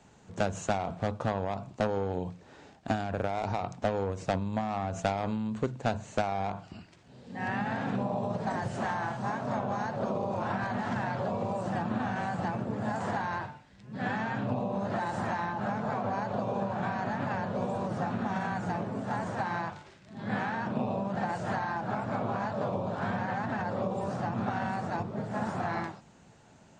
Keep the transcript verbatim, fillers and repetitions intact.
ตัสสะภะคะวะโตอะระหะโตสัมมาสัมพุทธัสสะนะโมตัสสะภะคะวะโตอะระหะโตสัมมาสัมพุทธัสสะนะโมตัสสะภะคะวะโตอะระหะโตสัมมาสัมพุทธัสสะนะโมตัสสะภะคะวะโตอะระหะโตสัมมาสัมพุทธัสสะ